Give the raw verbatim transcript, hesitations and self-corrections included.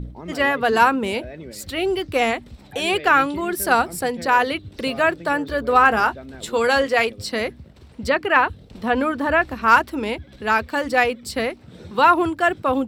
जायवला मे स्ट्रिंगकेँ एक आङ्गुरसँ सञ्चालित ट्रिगर तन्त्र द्वारा छोड़ल जाइत छै जकरा धनुर्धरक हाथमे राखल जाइत छै वा हुनकर पहुँचक